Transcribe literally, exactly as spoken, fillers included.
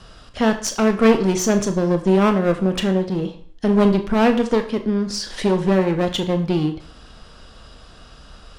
Cats are greatly sensible of the honor of maternity, and when deprived of their kittens, feel very wretched indeed.